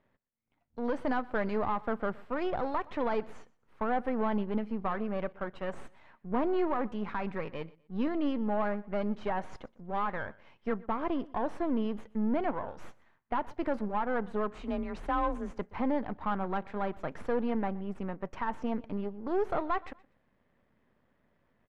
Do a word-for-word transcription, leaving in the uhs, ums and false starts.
Listen up for a new offer for free electrolytes for everyone, even if you've already made a purchase. When you are dehydrated, you need more than just water. Your body also needs minerals. That's because water absorption in your cells is dependent upon electrolytes like sodium, magnesium, and potassium, and you lose electrolytes